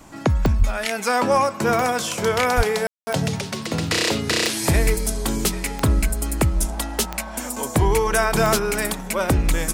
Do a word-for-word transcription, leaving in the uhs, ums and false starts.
蔓延在我的血液。嘿，我不大的灵魂。